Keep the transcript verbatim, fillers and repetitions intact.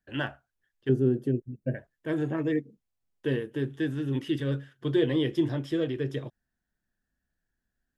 人呐、就是就是对，但是他这个对对对这种踢球不对人，也经常踢到你的脚。